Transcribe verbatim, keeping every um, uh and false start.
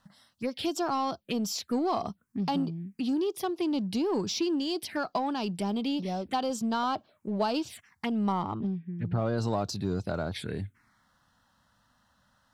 Your kids are all in school mm-hmm. and you need something to do. She needs her own identity yep. that is not wife and mom. Mm-hmm. It probably has a lot to do with that, actually.